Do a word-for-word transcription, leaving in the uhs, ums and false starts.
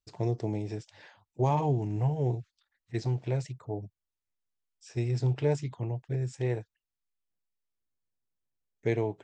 es cuando tú me dices, wow, no, es un clásico, sí, es un clásico, no puede ser. Pero